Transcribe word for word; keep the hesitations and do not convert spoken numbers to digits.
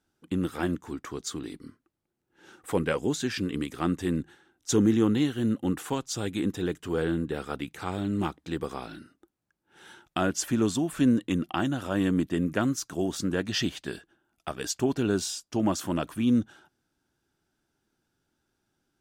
in Reinkultur zu leben. Von der russischen Immigrantin zur Millionärin und Vorzeigeintellektuellen der radikalen Marktliberalen. Als Philosophin in einer Reihe mit den ganz Großen der Geschichte, Aristoteles, Thomas von Aquin,